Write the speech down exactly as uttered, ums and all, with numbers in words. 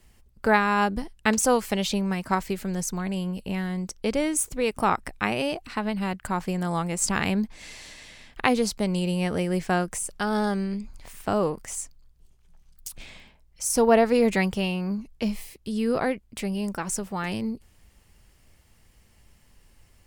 grab, I'm still finishing my coffee from this morning, and it is three o'clock. I haven't had coffee in the longest time. I just been needing it lately, folks. Um, folks. So whatever you're drinking, if you are drinking a glass of wine,